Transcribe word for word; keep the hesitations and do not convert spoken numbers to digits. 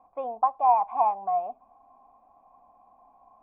จริงปะแกแพงไหม